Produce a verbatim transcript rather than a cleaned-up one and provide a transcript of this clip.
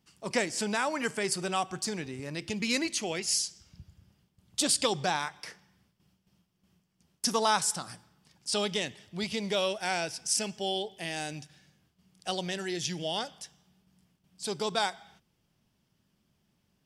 Okay, so now when you're faced with an opportunity, and it can be any choice, just go back to the last time. So again, we can go as simple and elementary as you want. So go back.